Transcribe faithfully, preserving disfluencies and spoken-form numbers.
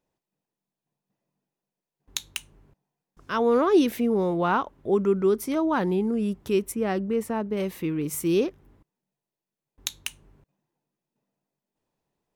Àwòrán yìí fi hàn wá òdòdó tí ó wà nínú ike tí a gbé sábẹ́ fèrèsé.